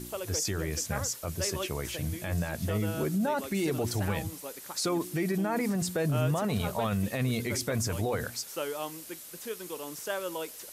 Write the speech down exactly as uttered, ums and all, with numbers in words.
the seriousness of the situation and that they would not be able to win. So they did not even spend money on any expensive lawyers. So um, the, the two of them got on. Sarah liked